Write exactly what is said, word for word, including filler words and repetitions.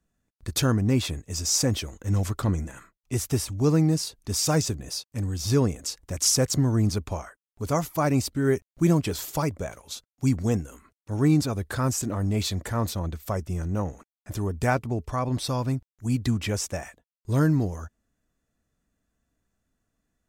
Determination is essential in overcoming them. It's this willingness, decisiveness, and resilience that sets Marines apart. With our fighting spirit, we don't just fight battles, we win them. Marines are the constant our nation counts on to fight the unknown. And through adaptable problem solving, we do just that. Learn more.